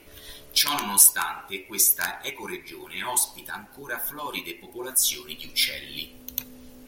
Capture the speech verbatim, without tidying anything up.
Ciò nonostante, questa ecoregione ospita ancora floride popolazioni di uccelli.